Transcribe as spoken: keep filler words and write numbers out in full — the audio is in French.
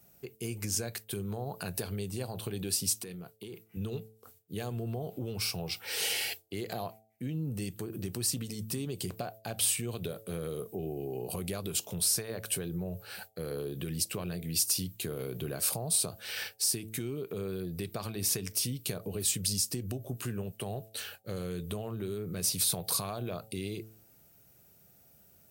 exactement intermédiaire entre les deux systèmes. Et non, il y a un moment où on change. Et alors, une des, des possibilités, mais qui n'est pas absurde euh, au regard de ce qu'on sait actuellement euh, de l'histoire linguistique euh, de la France, c'est que euh, des parlers celtiques auraient subsisté beaucoup plus longtemps euh, dans le Massif central et